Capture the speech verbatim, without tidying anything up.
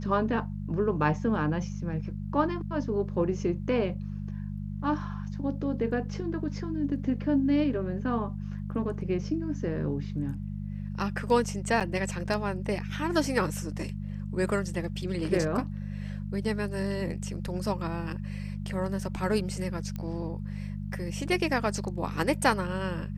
저한테 물론 말씀을 안 하시지만 이렇게 꺼내 가지고 버리실 때 '아 저것도 내가 치운다고 치웠는데 들켰네.' 이러면서 그런 거 되게 신경 쓰여요 오시면. 아 그건 진짜 내가 장담하는데 하나도 신경 안 써도 돼. 왜 그런지 내가 비밀 얘기해 줄까? 그래요? 왜냐면은 지금 동서가 결혼해서 바로 임신해가지고 그 시댁에 가가지고 뭐 안 했잖아.